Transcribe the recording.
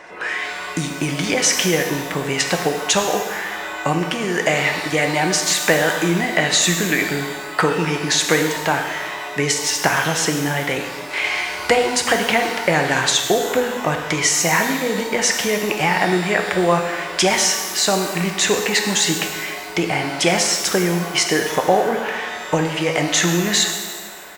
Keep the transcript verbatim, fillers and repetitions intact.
I Eliaskirken på Vesterbro Torv, omgivet af, ja nærmest spærret inde af cykelløbet Copenhagen Sprint, der vist starter senere i dag. Dagens prædikant er Lars Opel, og det særlige ved Eliaskirken er, at man her bruger jazz som liturgisk musik. Det er en jazz-trio i stedet for orgel, Olivier Antunes